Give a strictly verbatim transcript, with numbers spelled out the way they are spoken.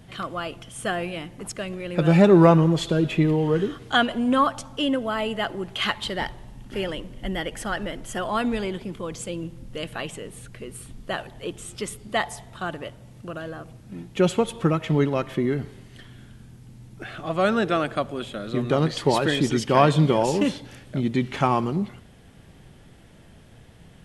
Can't wait. So, yeah, it's going really well. Have they had a run on the stage here already? Um, not in a way that would capture that feeling and that excitement. So I'm really looking forward to seeing their faces, because that it's just, that's part of it, what I love. Mm. Joss, what's production week like for you? I've only done a couple of shows. You've I've done it twice. You did Guys and Dolls, yes. and you did Carmen.